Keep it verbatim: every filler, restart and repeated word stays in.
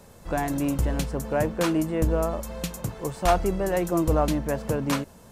Kindly channel subscribe कर लीजिएगा और साथ ही बेल आइकन को लाजमी प्रेस कर दीजिए।